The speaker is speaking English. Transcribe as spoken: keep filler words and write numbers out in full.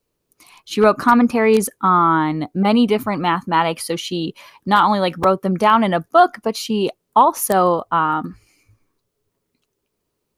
She wrote commentaries on many different mathematics. So she not only like wrote them down in a book, but she also um,